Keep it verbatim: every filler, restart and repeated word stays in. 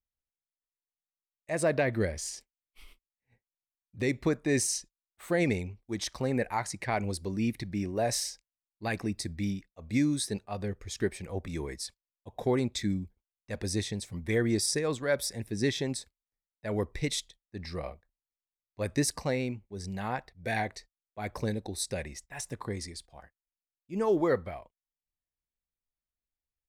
As I digress, they put this framing, which claimed that OxyContin was believed to be less likely to be abused than other prescription opioids, according to depositions from various sales reps and physicians that were pitched the drug. But this claim was not backed by clinical studies. That's the craziest part. You know what we're about.